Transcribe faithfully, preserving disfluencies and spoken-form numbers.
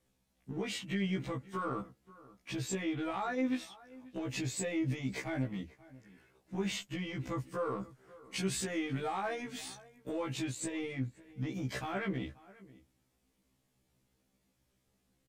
Which do you prefer? To save lives or to save the economy? Which do you prefer? To save lives or to save the economy?